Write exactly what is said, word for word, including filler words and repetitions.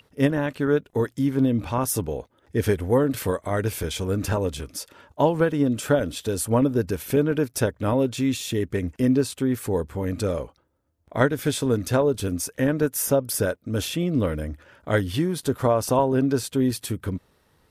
inaccurate, or even impossible if it weren't for artificial intelligence, already entrenched as one of the definitive technologies shaping Industry four point oh. Artificial intelligence and its subset, machine learning, are used across all industries to com-